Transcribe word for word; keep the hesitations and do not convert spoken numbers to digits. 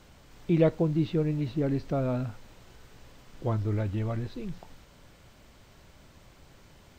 y la condición inicial está dada cuando la lleva al E cinco.